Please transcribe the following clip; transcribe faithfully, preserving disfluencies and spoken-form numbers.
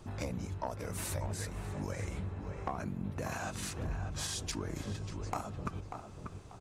any other fancy way. I'm deaf, straight up.